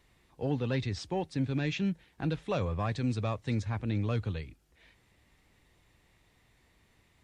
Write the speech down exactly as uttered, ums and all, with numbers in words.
All the latest sports information and a flow of items about things happening locally.